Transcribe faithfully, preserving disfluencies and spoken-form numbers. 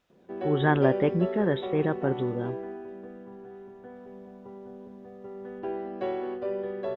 usant la tècnica d'esfera perduda.